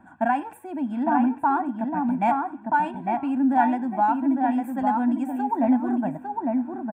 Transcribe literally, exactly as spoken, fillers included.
ரயில் சேவை இல்லாமல் பாதிக்கப்பட்டனர். பயணிகள் பேருந்து அல்லது வாகனங்களில் செல்ல வேண்டிய சூழல் உருவானது.